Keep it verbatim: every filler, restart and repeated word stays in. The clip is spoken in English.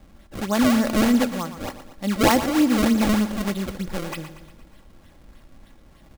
When you are earned at once, and gradually learn them with composure.